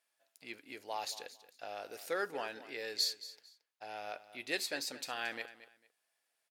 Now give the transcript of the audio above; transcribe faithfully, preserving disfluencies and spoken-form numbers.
you've, you've lost it. Uh, the third one is uh, you did spend some time